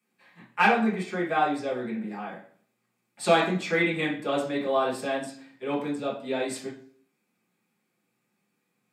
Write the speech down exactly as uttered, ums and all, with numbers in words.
I don't think his trade value is ever going to be higher. So I think trading him does make a lot of sense. It opens up the ice for